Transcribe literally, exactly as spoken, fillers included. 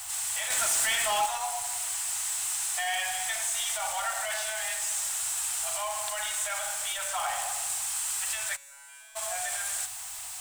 Here is the spray nozzle, and you can see the water pressure is about twenty-seven P S I, which is the as it is